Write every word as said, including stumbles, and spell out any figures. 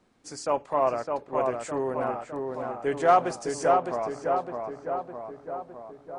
to sell product, whether true or not. Their job is to sell product.